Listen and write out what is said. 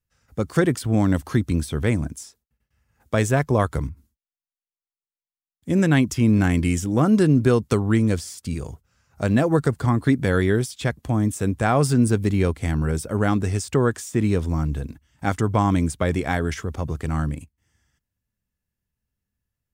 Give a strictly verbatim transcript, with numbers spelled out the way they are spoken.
but critics warn of creeping surveillance. By Zach Larkham. In the nineteen nineties, London built the Ring of Steel, a network of concrete barriers, checkpoints, and thousands of video cameras around the historic city of London after bombings by the Irish Republican Army.